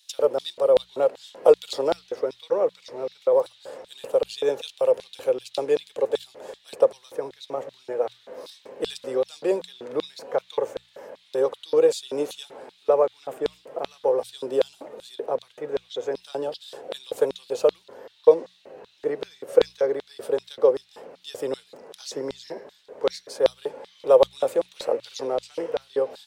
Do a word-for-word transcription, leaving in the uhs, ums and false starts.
también para vacunar al personal de su entorno, al personal que trabaja en estas residencias, para protegerles también y que protejan a esta población que es más vulnerable. Y les digo también que el lunes catorce de octubre se inicia la vacunación a la población diana, es decir, a partir de los sesenta años en los centros de salud, con gripe frente a gripe y frente a COVID diecinueve. Asimismo, pues se abre la vacunación pues, al personal sanitario,